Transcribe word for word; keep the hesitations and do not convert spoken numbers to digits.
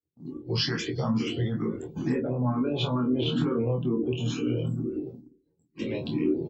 ουσιαστικά με το στο γήπεδο. Ήταν μαμμένες, αλλά εμείς ξέρουμε ότι ο κότσος είναι εκεί.